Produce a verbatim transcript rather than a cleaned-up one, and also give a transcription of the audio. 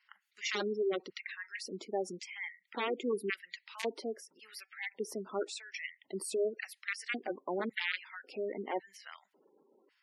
Busham was elected to Congress in two thousand ten. Prior to his move into politics, he was a practicing heart surgeon and served as president of Owen Valley Heart Care in Evansville.